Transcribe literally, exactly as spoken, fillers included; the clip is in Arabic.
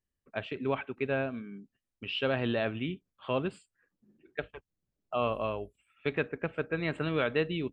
بيبقى شيء لوحده كده، م- مش شبه اللي قبليه خالص. الكفه اه اه فكره الكفه التانيه ثانوي واعدادي